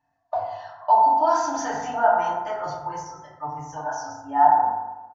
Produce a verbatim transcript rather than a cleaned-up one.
Ocupó sucesivamente los puestos de profesor asociado,